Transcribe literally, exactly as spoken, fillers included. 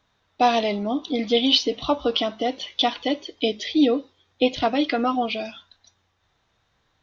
Parallèlement, il dirige ses propres quintettes, quartets et trios et travaille comme arrangeur.